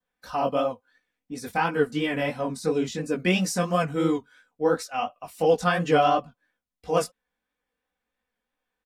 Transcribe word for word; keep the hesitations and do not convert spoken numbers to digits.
Cabo. He's the founder of D N A Home Solutions, and being someone who works a, a full-time job plus